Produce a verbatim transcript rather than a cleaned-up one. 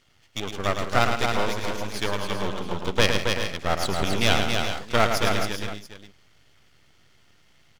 Io ho trovato tante cose che funzionano molto molto bene, mi va a sottolineare, grazie all'iniziativa.